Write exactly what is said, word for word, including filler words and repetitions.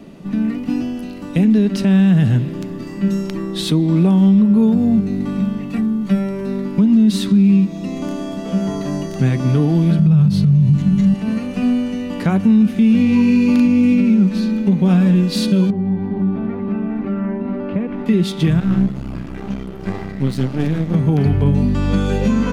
In the time so long ago, when the sweet magnolias blossomed, cotton fields were white as snow. Catfish John was a river hobo